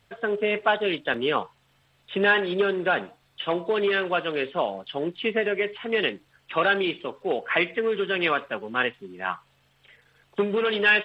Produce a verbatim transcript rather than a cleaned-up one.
상태에 빠져 있다며 지난 이 년간 정권 이양 과정에서 정치 세력의 참여는 결함이 있었고 갈등을 조장해왔다고 말했습니다. 군부는 이날